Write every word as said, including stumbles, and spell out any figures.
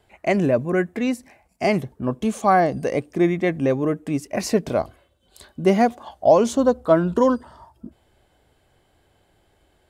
and laboratories and notify the accredited laboratories, et cetera. They have also the control